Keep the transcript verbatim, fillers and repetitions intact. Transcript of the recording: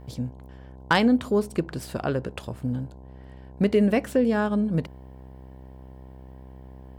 Einen Trost gibt es für alle Betroffenen. Mit den Wechseljahren, mit